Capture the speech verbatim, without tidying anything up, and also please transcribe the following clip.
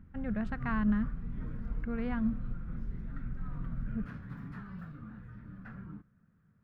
มันหยุดราชการนะดูหรือยัง